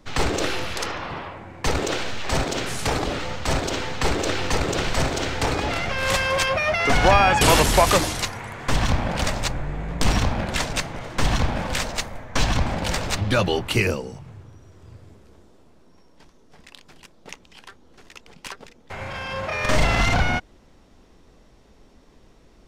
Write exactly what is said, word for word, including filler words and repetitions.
Surprise, motherfucker! Double kill.